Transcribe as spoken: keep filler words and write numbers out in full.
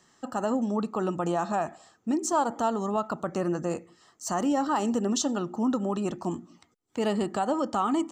கதவு மூடிக்கொள்ளும்படியாக மின்சாரத்தால் உருவாக்கப்பட்டிருந்தது. சரியாக ஐந்து நிமிஷங்கள் கூண்டு மூடியிருக்கும். பிறகு கதவு தானே